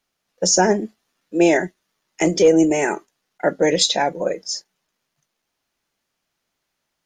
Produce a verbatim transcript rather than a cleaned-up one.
The Sun, Mirror and Daily Mail are British tabloids.